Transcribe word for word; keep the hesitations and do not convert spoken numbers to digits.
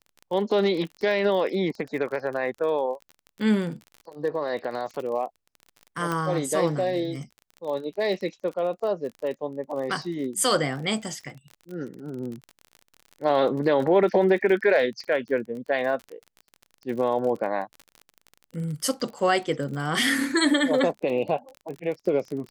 本当にいっかいのいい席とかじゃないと、うん。飛んでこないかな、それは。やっぱああ、り大そうなんだ体、ね。そう、にかい席とかだったら絶対飛んでこないまあ、し、そうだよね。確かに。うんうんうん。まあ、でもボール飛んでくるくらい近い距離で見たいなって自分は思うかな。うん、ちょっと怖いけどな。まあ確かに、迫力とかすごく